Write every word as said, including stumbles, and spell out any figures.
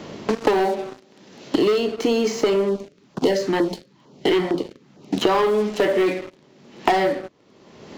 for Lee Singh Desmond and John Frederick